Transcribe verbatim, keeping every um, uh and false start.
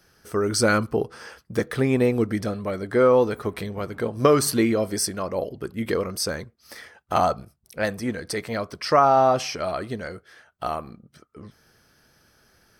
For example, the cleaning would be done by the girl, the cooking by the girl. Mostly, obviously not all, but you get what I'm saying. Um, and, you know, taking out the trash, uh, you know, um,